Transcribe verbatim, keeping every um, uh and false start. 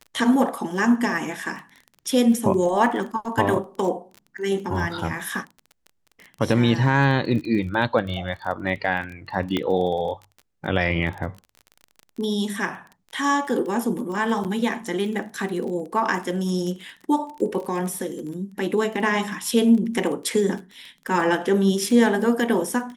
ทั้งหมดของร่างกายอะค่ะเช่นสพอวอตแล้วก็กระโดพอดตบอะไรประมาณอ๋อครับเนี้ยค่ะพอจะใช่มีท่าอื่นๆมากกว่านี้ไหมครับในการคาร์ดิโออะไรอย่างเงี้ยครับมีค่ะถ้าเกิดว่าสมมติว่าเราไม่อยากจะเล่นแบบคาร์ดิโอก็อาจจะมีพวกอุปกรณ์เสริมไปด้วยก็ได้ค่ะเช่นกระโดดเชือกก็เราจะมีเชือกแล้วก็กระโดดสัก